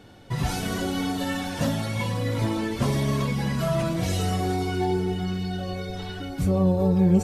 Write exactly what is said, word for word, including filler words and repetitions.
风